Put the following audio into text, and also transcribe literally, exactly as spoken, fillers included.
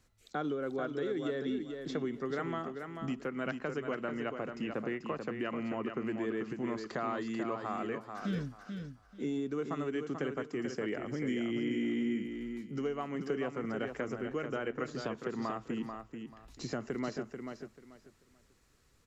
Allora, guarda, allora, io guarda, ieri, ieri diciamo in programma, in programma di tornare a casa e guardarmi la partita, la perché qua abbiamo un modo per vedere tipo uno Sky, Sky locale, locale mm, mm, e dove fanno e vedere tutte le partite di Serie A, quindi dovevamo in teoria tornare a casa per guardare, però ci siamo fermati, ci siamo fermati, ci siamo fermati,